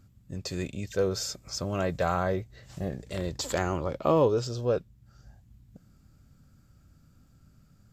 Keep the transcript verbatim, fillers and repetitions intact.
into the ethos. So when I die and, and it's found like, oh, this is what